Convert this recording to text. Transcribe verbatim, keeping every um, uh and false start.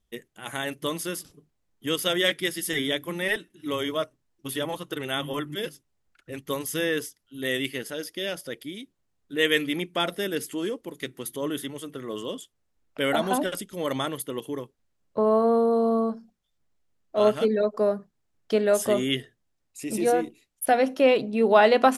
Eh, Ajá, entonces yo sabía que si seguía con él, lo iba, pues íbamos a terminar a golpes. Entonces le dije, ¿sabes qué? Hasta aquí. Le vendí mi parte del estudio porque pues todo lo hicimos entre los dos. Pero éramos Ajá. casi como hermanos, te lo juro. Oh, oh, qué Ajá. loco, qué loco. Sí, sí, sí, Yo, sí. sabes que igual he pasado